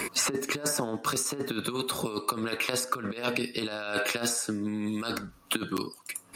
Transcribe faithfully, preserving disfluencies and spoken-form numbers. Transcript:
Cette classe en précède d'autres comme la classe Kohlberg et la classe Magdebourg.